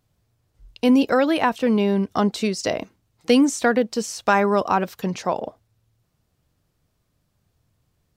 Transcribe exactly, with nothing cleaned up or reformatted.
In the early afternoon on Tuesday, things started to spiral out of control.